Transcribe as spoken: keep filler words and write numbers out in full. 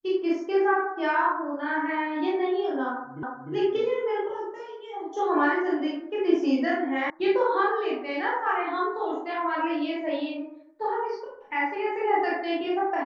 कि किसके साथ क्या होना है ये नहीं होना। लेकिन ये मेरे को लगता है ये जो हमारी जिंदगी के डिसीजन है ये तो हम लेते हैं ना सारे, हम सोचते हैं हमारे लिए ये सही है। तो हम इसको ऐसे कैसे कह सकते हैं कि ये सब